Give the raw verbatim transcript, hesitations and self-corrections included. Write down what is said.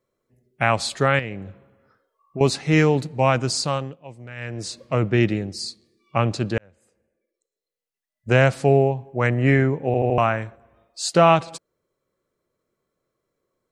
Our straying was healed by the Son of Man's obedience unto death. Therefore, when you or I start to